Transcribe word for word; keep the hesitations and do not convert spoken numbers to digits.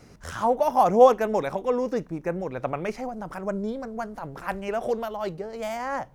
เขาก็ขอโทษกันหมดเลยเขาก็รู้สึกผิดกันหมดเลยแต่มันไม่ใช่วันสำคัญวันนี้มันวันสำคัญไงแล้วคนมารออีกเยอะแยะ